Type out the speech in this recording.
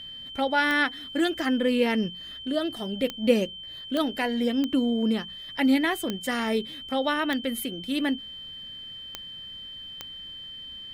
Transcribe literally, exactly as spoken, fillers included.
เพราะว่าเรื่องการเรียนเรื่องของเด็กๆเรื่องของการเลี้ยงดูเนี่ยอันนี้น่าสนใจเพราะว่ามันเป็นสิ่งที่มัน